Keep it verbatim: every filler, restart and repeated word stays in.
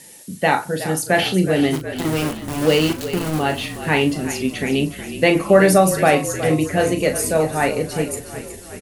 that person, especially women, doing way too much high intensity training, then cortisol spikes, and because it gets so high, it takes